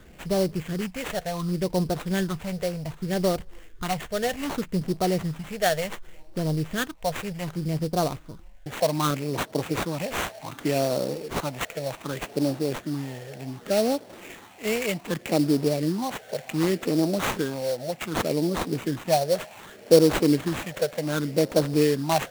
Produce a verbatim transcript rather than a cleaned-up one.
David Pifariti se ha reunido con personal docente e investigador para exponerles sus principales necesidades y analizar posibles líneas de trabajo. Formar los profesores, porque ya sabes que nuestra experiencia es muy limitada, e intercambio de alumnos, porque tenemos eh, muchos alumnos licenciados, pero se necesita tener becas de máster.